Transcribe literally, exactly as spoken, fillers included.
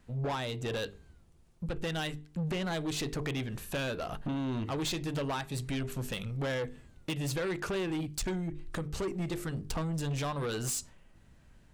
why it did it. But then I then I wish it took it even further. Mm. I wish it did the Life is Beautiful thing, where it is very clearly two completely different tones and genres,